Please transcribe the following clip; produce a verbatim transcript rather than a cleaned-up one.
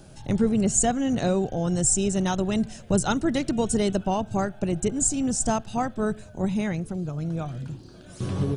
improving to seven and oh on the season. Now, the wind was unpredictable today at the ballpark, but it didn't seem to stop Harper or Herring from going yard.